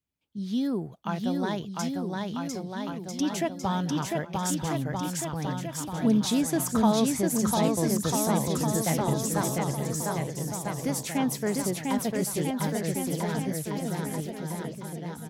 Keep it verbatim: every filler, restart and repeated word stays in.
You are the light, are the light, are the light. Dietrich Bonhoeffer explained, when Jesus calls his disciples disciples instead of himself, this transfers his efficacy to them.